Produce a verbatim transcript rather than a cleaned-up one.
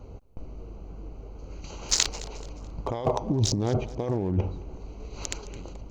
Как узнать пароль?